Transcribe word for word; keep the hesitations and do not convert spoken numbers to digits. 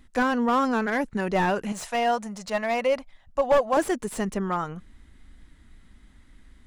Gone wrong on Earth, no doubt, has failed and degenerated, but what was it that sent him wrong?